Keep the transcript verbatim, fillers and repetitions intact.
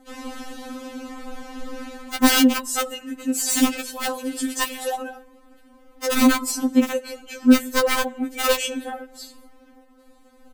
Something that can save while entertain out. Something that can drift along with the ocean currents.